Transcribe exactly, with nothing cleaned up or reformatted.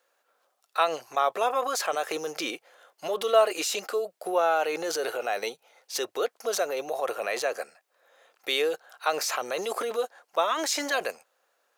आं माब्लाबाबो सानाखैमोन दि मडुलार इसिंखौ गुवारै नोजोर होनानै जोबोद मोजाङै महर होनाय जागोन। बेयो आं सान्नायनिख्रुइबो बांसिन जादों।